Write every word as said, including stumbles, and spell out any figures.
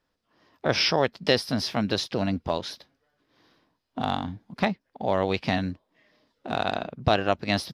a short distance from this tuning post. Uh, okay, or we can uh, butt it up against the